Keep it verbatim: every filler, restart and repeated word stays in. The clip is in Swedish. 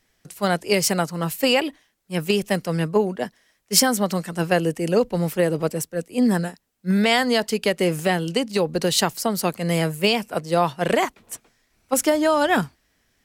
att få henne att erkänna att hon har fel, men jag vet inte om jag borde. Det känns som att hon kan ta väldigt illa upp om hon får reda på att jag spelat in henne. Men jag tycker att det är väldigt jobbigt att tjafsa om saker när jag vet att jag har rätt. Vad ska jag göra?